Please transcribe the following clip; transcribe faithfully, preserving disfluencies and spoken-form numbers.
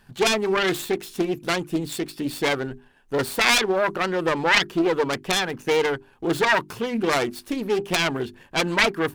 January sixteenth, nineteen sixty-seven, the sidewalk under the marquee of the Mechanic Theater was all Klieg lights, T V cameras, and microphones.